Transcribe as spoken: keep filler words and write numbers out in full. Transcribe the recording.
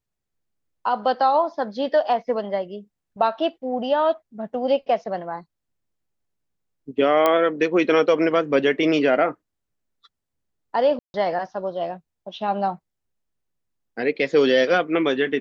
अब बताओ, सब्जी तो ऐसे बन जाएगी, बाकी पूरियां और भटूरे कैसे बनवाए? यार अब देखो, इतना तो अपने पास बजट ही नहीं जा रहा। अरे हो जाएगा, सब हो जाएगा, परेशान ना हो। अरे कैसे हो जाएगा, अपना बजट